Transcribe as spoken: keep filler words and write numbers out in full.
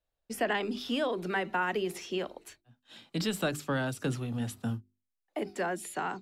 She said, I'm healed. My body is healed. It just sucks for us because we miss them. It does suck.